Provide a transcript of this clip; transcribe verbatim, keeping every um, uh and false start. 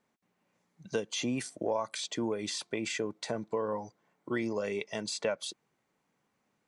The Chief walks to a spatio-temporal relay and steps in.